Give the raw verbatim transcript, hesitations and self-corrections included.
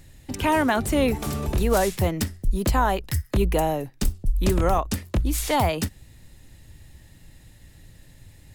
Caramel too. You open, you type, you go. You rock, you stay.